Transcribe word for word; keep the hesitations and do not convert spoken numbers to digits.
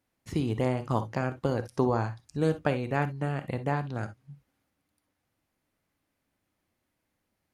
สีแดงของการเปิดตัวเลื่อนไปด้านหน้าและด้านหลัง